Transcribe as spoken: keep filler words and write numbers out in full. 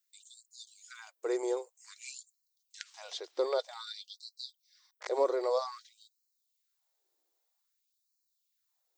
Premium en el sector nacional de bicicletas. Hemos renovado